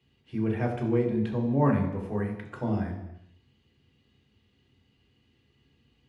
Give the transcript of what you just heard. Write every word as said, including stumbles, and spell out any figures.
He would have to wait until morning before he could climb.